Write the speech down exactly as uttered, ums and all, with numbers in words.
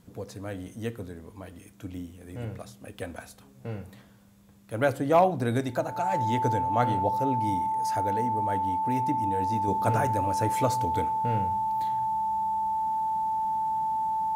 pochi mai yek do mai tuli adi plus mai canvas to canvas to yaw dragadi kada kada yek do magi wakal gi sagalai ba magi creative energy do kada da ma sai flush to do